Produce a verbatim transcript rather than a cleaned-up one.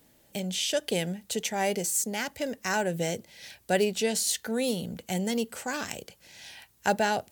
and shook him to try to snap him out of it, but he just screamed, and then he cried. About